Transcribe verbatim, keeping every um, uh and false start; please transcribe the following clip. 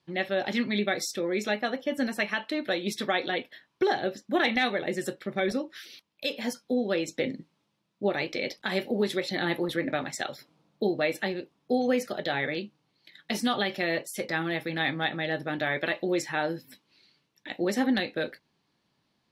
I never, I didn't really write stories like other kids unless I had to, but I used to write like blurbs. What I now realise is a proposal. It has always been what I did. I have always written, and I've always written about myself. Always. I've always got a diary. It's not like a sit down every night and write in my leather bound diary, but I always have, I always have a notebook.